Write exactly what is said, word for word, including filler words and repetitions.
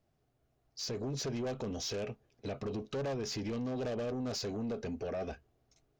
Según se dio a conocer, la productora decidió no grabar una segunda temporada.